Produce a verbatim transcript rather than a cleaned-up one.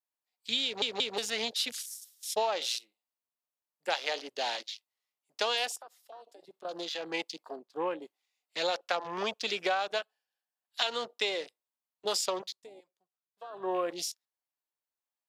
E mas a gente foge da realidade. Então, essa falta de planejamento e controle, ela está muito ligada a não ter noção de tempo, valores,